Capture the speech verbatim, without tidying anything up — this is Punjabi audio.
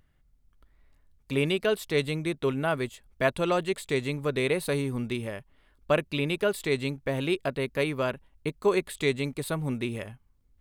ਕਲੀਨਿਕਲ ਸਟੇਜਿੰਗ ਦੀ ਤੁਲਨਾ ਵਿੱਚ ਪੈਥੋਲੋਜਿਕ ਸਟੇਜਿੰਗ ਵਧੇਰੇ ਸਹੀ ਹੁੰਦੀ ਹੈ, ਪਰ ਕਲੀਨਿਕਲ ਸਟੇਜਿੰਗ ਪਹਿਲੀ ਅਤੇ ਕਈ ਵਾਰ ਇੱਕੋ ਇੱਕ ਸਟੇਜਿੰਗ ਕਿਸਮ ਹੁੰਦੀ ਹੈ।